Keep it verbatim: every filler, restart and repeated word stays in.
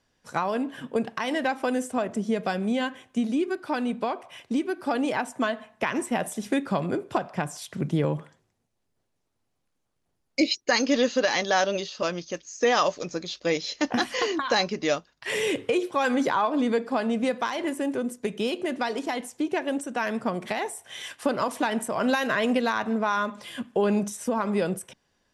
Frauen und eine davon ist heute hier bei mir, die liebe Conny Bock. Liebe Conny, erstmal ganz herzlich willkommen im Podcast-Studio. Ich danke dir für die Einladung. Ich freue mich jetzt sehr auf unser Gespräch. Danke dir. Ich freue mich auch, liebe Conny. Wir beide sind uns begegnet, weil ich als Speakerin zu deinem Kongress von Offline zu Online eingeladen war. Und so haben wir uns